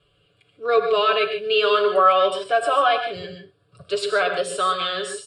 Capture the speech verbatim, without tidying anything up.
robotic neon world. That's all I can describe this song as.